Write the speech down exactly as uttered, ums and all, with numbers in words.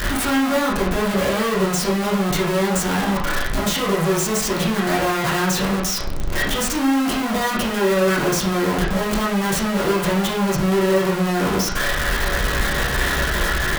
I found out that they had erred in submitting to the exile and should have resisted him at all hazards. Justinian came back in a relentless mood, bent on nothing but revenging his mutilated nose.